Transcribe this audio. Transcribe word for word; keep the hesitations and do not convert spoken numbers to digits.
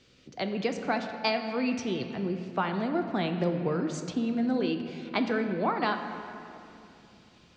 And we just crushed every team, and we finally were playing the worst team in the league. And during warm-up,